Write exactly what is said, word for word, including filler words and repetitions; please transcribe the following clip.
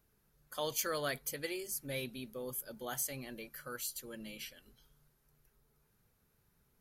Cultural activities may be both a blessing and a curse to a nation.